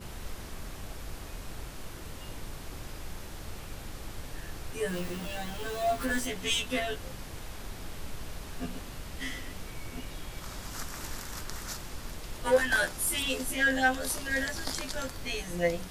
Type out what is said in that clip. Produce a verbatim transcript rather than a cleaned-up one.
Dios mío, no, crucifiquen. Bueno, sí, sí hablamos, si no era su chico Disney,